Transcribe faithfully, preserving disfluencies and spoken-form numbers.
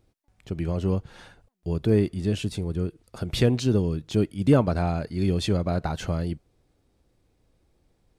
就比方说我对一件事情我就很偏执的，我就一定要把它一个游戏我要把它打穿，